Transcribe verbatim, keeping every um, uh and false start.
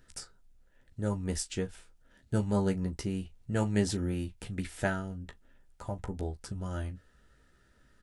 No mischief, no malignity, no misery can be found comparable to mine.